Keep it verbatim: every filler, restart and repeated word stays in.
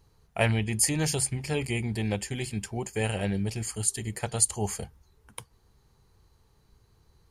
Ein medizinisches Mittel gegen den natürlichen Tod wäre eine mittelfristige Katastrophe.